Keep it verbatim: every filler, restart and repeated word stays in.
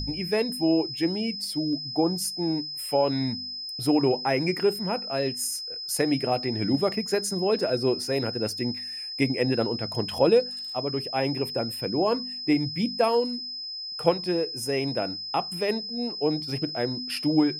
ein Event, wo Jimmy zugunsten von Solo eingegriffen hat, als Sammy gerade den Helluva-Kick setzen wollte. Also Zayn hatte das Ding gegen Ende dann unter Kontrolle, aber durch Eingriff dann verloren. Den Beatdown konnte Zayn dann abwenden und sich mit einem Stuhl